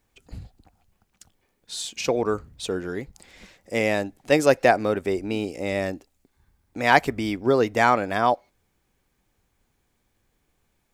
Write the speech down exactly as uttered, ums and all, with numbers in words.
shoulder surgery, and things like that motivate me. And man, I could be really down and out